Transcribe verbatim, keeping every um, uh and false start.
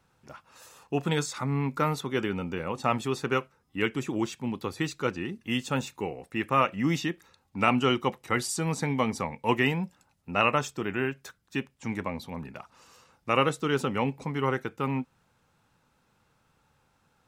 오프닝에서 잠깐 소개해드렸는데요. 잠시 후 새벽 열두 시 오십 분부터 세 시까지 이천십구 피파 유 이십 남자월드컵 결승 생방송 어게인 나라라 슈토리를 특집 중계방송합니다. 나라라 슈토리에서 명콤비로 활약했던